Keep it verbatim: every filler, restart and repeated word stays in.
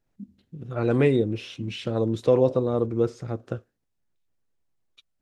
عالمية، مش مش على مستوى الوطن العربي بس حتى.